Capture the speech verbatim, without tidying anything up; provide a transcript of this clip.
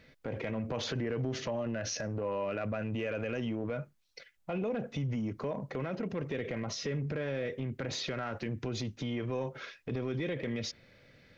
perché non posso dire Buffon essendo la bandiera della Juve, allora ti dico che un altro portiere che mi ha sempre impressionato in positivo, e devo dire che mi è